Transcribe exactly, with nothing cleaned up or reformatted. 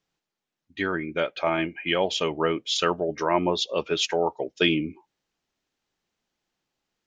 During that time he also wrote several dramas of historical theme.